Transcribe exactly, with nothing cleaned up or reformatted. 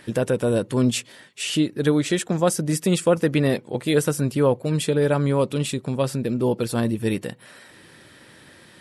realitatea ta de atunci și reușești cumva să distingi foarte bine, ok, ăsta sunt eu acum și ăla eram eu atunci și cumva suntem două persoane diferite.